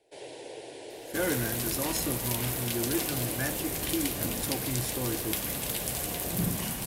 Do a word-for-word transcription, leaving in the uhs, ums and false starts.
Fairyland is also home to the original Magic Key and Talking Stories with Me.